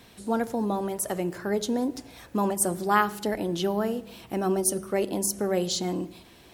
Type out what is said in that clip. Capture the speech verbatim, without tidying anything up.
Wonderful moments of encouragement, moments of laughter and joy, and moments of great inspiration.